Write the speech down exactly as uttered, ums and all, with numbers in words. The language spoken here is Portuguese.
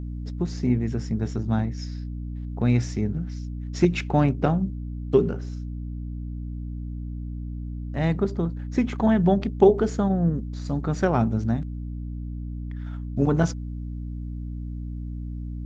possíveis, assim, dessas mais conhecidas. Sitcom, então, todas. É gostoso. Sitcom é bom que poucas são, são canceladas, né? Uma das